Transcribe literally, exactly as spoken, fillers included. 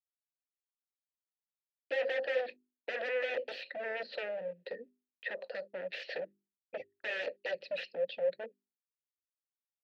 Üzülme aşkımı söylemedim. Çok takmamıştım. Etmiştim çünkü.